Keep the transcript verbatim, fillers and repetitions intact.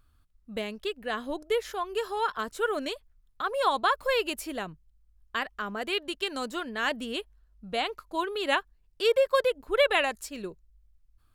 ব্যাঙ্কে গ্রাহকদের সঙ্গে হওয়া আচরণে আমি অবাক হয়ে গেছিলাম আর আমাদের দিকে নজর না দিয়ে ব্যাঙ্ক কর্মীরা এদিক ওদিক ঘুরে বেড়াচ্ছিল।